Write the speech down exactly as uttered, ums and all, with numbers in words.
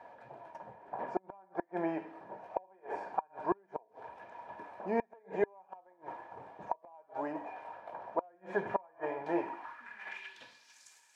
Sometimes it can be obvious and brutal. You think you are having a bad week? Well, you should try being me.